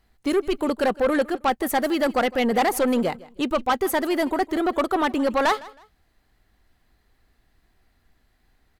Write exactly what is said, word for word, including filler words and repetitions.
திருப்பி குடுக்குற பொருளுக்கு பத்து சதவீதம் குறைப்பேன்னு தானே சொன்னீங்க. இப்ப பத்து சதவீதம் கூட திரும்ப கொடுக்க மாட்டீங்க போல.